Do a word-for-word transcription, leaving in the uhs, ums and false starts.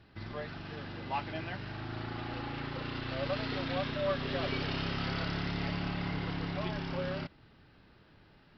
Right here. Lock it in there. Uh, let me do one more shot. The tire clear.